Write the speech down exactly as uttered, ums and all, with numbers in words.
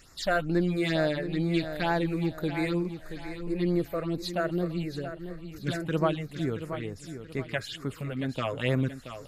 deixado na minha, na minha cara e no meu cabelo e na minha forma de estar na vida. Mas que trabalho interior foi esse? O que é que achas que foi fundamental? É a